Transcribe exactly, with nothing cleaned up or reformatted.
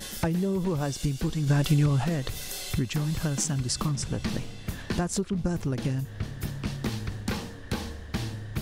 I know who has been putting that in your head, rejoined Hassan disconsolately. That's little Bethel again.